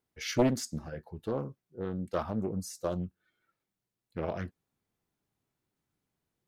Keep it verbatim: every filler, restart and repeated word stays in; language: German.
schönsten Haikutter. Ähm, da haben wir uns dann ja eigentlich